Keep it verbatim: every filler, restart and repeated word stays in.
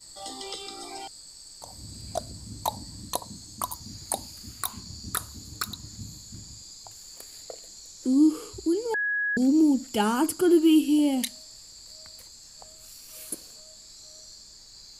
Ooh, when my normal dad's gonna be here?